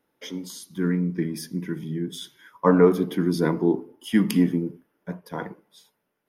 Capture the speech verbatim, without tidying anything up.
Questions during these interviews are noted to resemble cue-giving at times.